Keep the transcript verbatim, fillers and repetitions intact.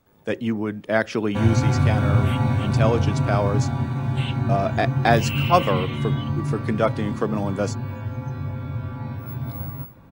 that you would actually use these counterintelligence powers uh, as cover for, for conducting a criminal investigation.